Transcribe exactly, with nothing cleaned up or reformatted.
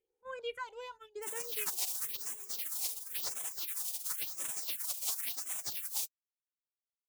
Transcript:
โอ้ยดีใจด้วยมึงดีใจด้วยจริง